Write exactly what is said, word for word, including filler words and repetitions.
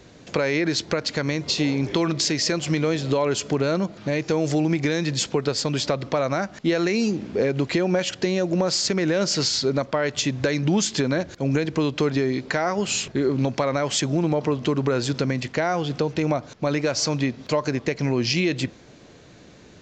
Para eles, praticamente em torno de seiscentos milhões de dólares por ano, né? Então é um volume grande de exportação do estado do Paraná. E além é, do que, o México tem algumas semelhanças na parte da indústria, né? É um grande produtor de carros, no Paraná é o segundo maior produtor do Brasil também de carros, então tem uma, uma ligação de troca de tecnologia, de